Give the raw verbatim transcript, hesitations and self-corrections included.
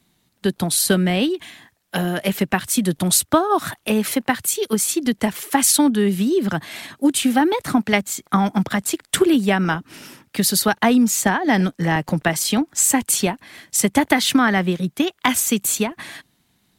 de ton sommeil, euh, elle fait partie de ton sport, elle fait partie aussi de ta façon de vivre, où tu vas mettre en, plat- en, en pratique tous les yamas, que ce soit ahimsa, la, la compassion, satya, cet attachement à la vérité, assetya,